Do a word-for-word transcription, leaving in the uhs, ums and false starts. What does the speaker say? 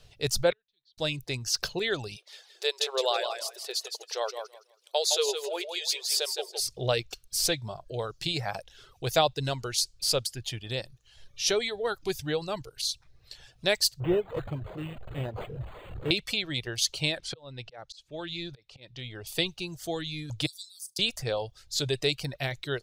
It's better to explain things clearly than to rely on statistical jargon. Also, avoid using symbols like sigma or p-hat without the numbers substituted in. Show your work with real numbers. Next, give a complete answer. A P readers can't fill in the gaps for you. They can't do your thinking for you. Give enough detail so that they can accurately